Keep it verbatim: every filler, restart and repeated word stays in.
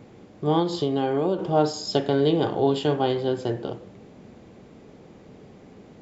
Mount Sinai Road Tuas Second Link and Ocean Financial Centre